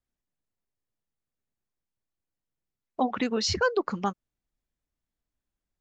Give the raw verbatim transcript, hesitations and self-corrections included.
어 그리고 시간도 금방